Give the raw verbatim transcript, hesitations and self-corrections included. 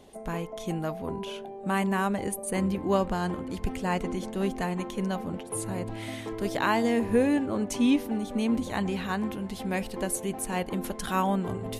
bei Kinderwunsch. Mein Name ist Sandy Urban und ich begleite dich durch deine Kinderwunschzeit, durch alle Höhen und Tiefen. Ich nehme dich an die Hand und ich möchte, dass du die Zeit im Vertrauen und mit